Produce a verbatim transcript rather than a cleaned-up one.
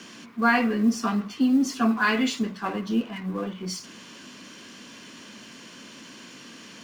Wyverns on themes from Irish mythology and world history.